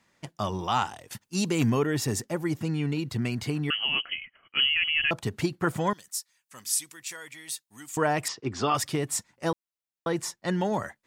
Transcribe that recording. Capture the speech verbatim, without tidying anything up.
alive. eBay Motors has everything you need to maintain your up to peak performance, from superchargers, roof racks, exhaust kits, L E D lights, and more.